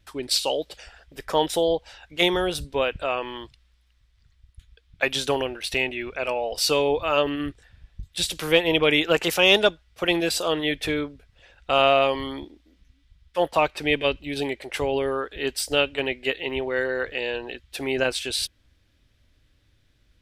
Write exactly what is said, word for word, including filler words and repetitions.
to insult the console gamers, but um, I just don't understand you at all. So um, just to prevent anybody, like if I end up putting this on YouTube, um, don't talk to me about using a controller. It's not going to get anywhere, and it, to me that's just